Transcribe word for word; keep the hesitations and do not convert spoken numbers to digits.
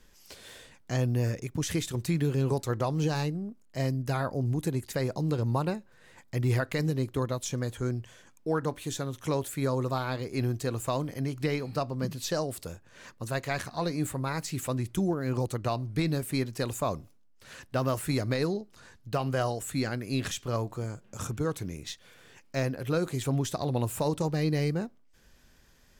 En uh, ik moest gisteren om tien uur in Rotterdam zijn. En daar ontmoette ik twee andere mannen. En die herkende ik doordat ze met hun oordopjes aan het klootviolen waren in hun telefoon. En ik deed op dat moment hetzelfde. Want wij krijgen alle informatie van die tour in Rotterdam binnen via de telefoon. Dan wel via mail, dan wel via een ingesproken gebeurtenis. En het leuke is, we moesten allemaal een foto meenemen.